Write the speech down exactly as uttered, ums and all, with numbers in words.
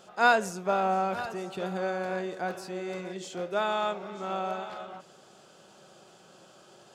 از وقتی که هیئتی شدم من